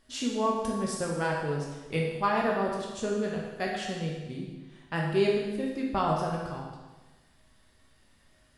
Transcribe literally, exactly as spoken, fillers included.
She walked to Mister Rattles, inquired about his children affectionately, and gave him fifty pounds on account.